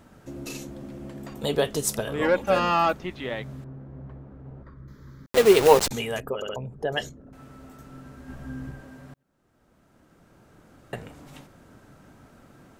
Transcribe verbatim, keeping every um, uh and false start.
Maybe I did spell it wrong. Leave it to uh, T G A. Maybe it was me that got it wrong, damn it.